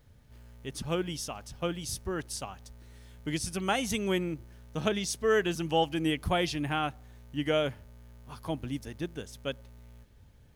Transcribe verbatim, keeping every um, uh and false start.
It's holy sight, Holy Spirit sight. Because it's amazing when the Holy Spirit is involved in the equation, how you go, I can't believe they did this. But